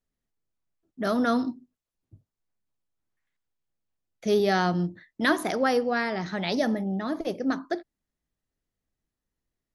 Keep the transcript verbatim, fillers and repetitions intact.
Đúng đúng. Thì um, nó sẽ quay qua là hồi nãy giờ mình nói về cái mặt tích